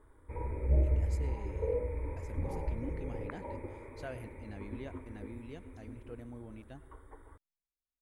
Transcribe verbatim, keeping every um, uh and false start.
y te hace hacer cosas que nunca imaginaste. Sabes, en, en la Biblia, en la Biblia hay una historia muy bonita